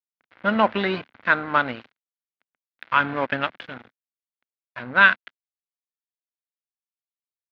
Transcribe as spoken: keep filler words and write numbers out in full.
Monopoly and Money. I'm Robin Upton, and that